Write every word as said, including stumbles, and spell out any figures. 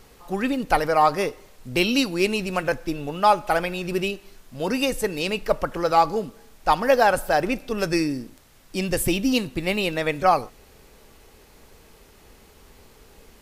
குழுவின் தலைவராக டெல்லி உயர்நீதிமன்றத்தின் முன்னாள் தலைமை நீதிபதி முருகேசன் நியமிக்கப்பட்டுள்ளதாகவும் தமிழக அரசு அறிவித்துள்ளது. இந்த செய்தியின் பின்னணி என்னவென்றால்,